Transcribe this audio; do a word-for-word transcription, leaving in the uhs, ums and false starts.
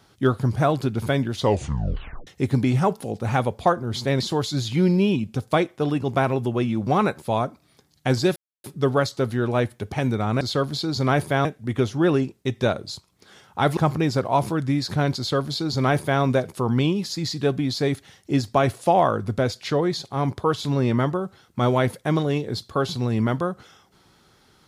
you're compelled to defend yourself. It can be helpful to have a partner standing sources you need to fight the legal battle the way you want it fought, as if the rest of your life depended on it. Services, and I found it because really it does. I've companies that offer these kinds of services, and I found that for me, C C W Safe is by far the best choice. I'm personally a member. My wife, Emily, is personally a member.